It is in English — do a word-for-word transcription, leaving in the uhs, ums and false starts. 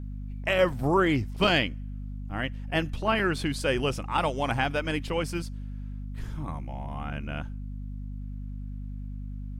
everything. All right? And players who say, listen, I don't want to have that many choices, come on.